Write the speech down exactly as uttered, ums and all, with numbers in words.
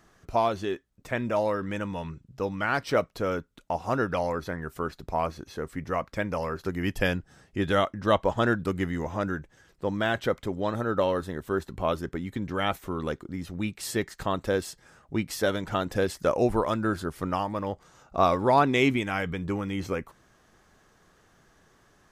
deposit ten dollars minimum, they'll match up to one hundred dollars on your first deposit. So if you drop ten dollars, they'll give you ten. You drop, drop one hundred, they'll give you one hundred. They'll match up to one hundred dollars in your first deposit, but you can draft for like these week six contests, week seven contests. The over-unders are phenomenal. Uh, Raw Navy and I have been doing these like